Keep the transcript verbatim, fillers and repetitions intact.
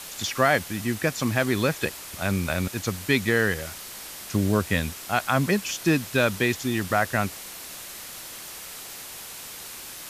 described, you've got some heavy lifting, and, and it's a big area to work in. I, I'm interested, uh, based on your background,